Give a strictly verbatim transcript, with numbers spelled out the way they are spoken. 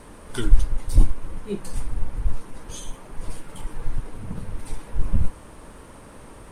Good. Eat.